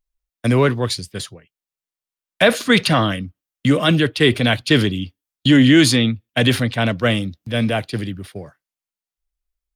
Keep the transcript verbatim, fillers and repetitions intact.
And the way it works is this way. Every time you undertake an activity, you're using a different kind of brain than the activity before.